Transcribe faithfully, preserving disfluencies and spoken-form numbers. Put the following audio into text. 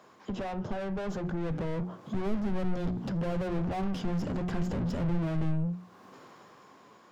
If your employable is agreeable, you won't even need to bother with long queues at the customs every morning.